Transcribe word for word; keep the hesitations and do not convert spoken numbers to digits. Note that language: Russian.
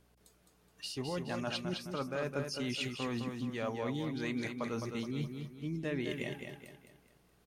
Сегодня наш мир страдает от сеющих рознь идеологий, взаимных подозрений и недоверия.